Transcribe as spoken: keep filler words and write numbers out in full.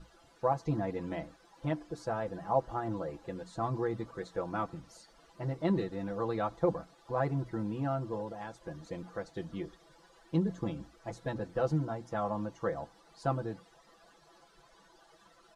Frosty night in May, camped beside an alpine lake in the Sangre de Cristo Mountains, and it ended in early October, gliding through neon gold aspens in Crested Butte. In between, I spent a dozen nights out on the trail, summited